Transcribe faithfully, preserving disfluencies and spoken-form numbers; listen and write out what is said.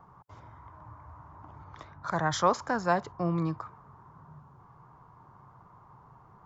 хорошо сказать умник